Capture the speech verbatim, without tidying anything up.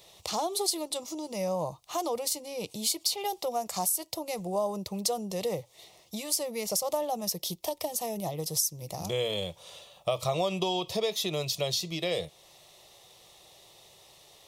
다음 소식은 좀 훈훈해요. 한 어르신이 이십칠 년 동안 가스통에 모아온 동전들을 이웃을 위해서 써달라면서 기탁한 사연이 알려졌습니다. 네, 강원도 태백시는 지난 십일에